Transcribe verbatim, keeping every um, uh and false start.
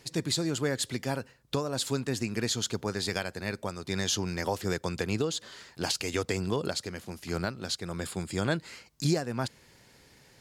este episodio os voy a explicar todas las fuentes de ingresos que puedes llegar a tener cuando tienes un negocio de contenidos, las que yo tengo, las que me funcionan, las que no me funcionan, y además